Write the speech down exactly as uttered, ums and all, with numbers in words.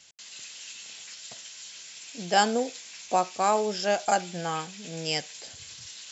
да ну пока уже одна нет